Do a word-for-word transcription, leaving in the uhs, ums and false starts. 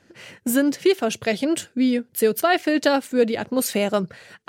sind vielversprechend wie C O zwei Filter für die Atmosphäre.